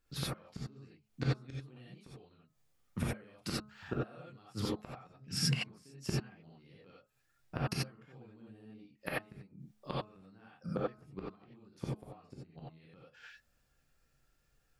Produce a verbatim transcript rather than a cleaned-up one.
så absolutely doesn't lose win any tournament very often. Uh, Masters won that, I think it's Cincinnati one year, but I don't recall him winning any, anything other than that. But he won the top finals in one year, but